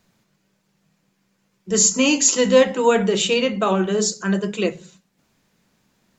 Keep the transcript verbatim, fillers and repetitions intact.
The snake slithered toward the shaded boulders under the cliff.